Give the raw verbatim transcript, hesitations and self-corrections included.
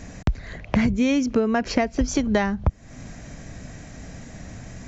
надеюсь будем общаться всегда